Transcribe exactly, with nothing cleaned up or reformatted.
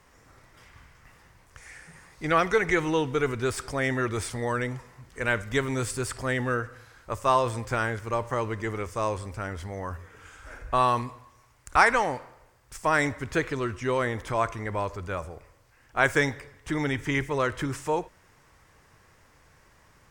You know, I'm going to give a little bit of a disclaimer this morning, and I've given this disclaimer a thousand times, but I'll probably give it a thousand times more. Um, I don't find particular joy in talking about the devil. I think too many people are too focused